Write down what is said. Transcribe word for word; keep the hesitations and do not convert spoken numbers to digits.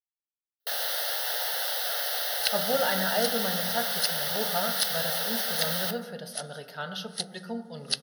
Obwohl eine allgemeine Taktik in Europa, war das insbesondere für das amerikanische Publikum ungewöhnlich.